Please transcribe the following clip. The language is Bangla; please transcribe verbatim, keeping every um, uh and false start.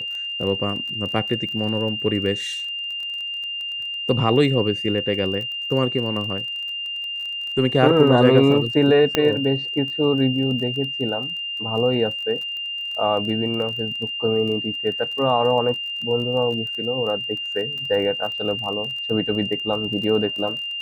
তারপর প্রাকৃতিক মনোরম পরিবেশ, তো ভালোই হবে সিলেটে গেলে। তোমার কি মনে হয়? তুমি কি আর হুম কোনো আমি জায়গা সাজেস্ট করতেছো? সিলেটের বেশ কিছু রিভিউ দেখেছিলাম, ভালোই আছে। আহ, বিভিন্ন ফেসবুক কমিউনিটিতে, তারপর আরো অনেক বন্ধুরাও গেছিল, ওরা দেখছে জায়গাটা আসলে ভালো, ছবি টবি দেখলাম, ভিডিও দেখলাম।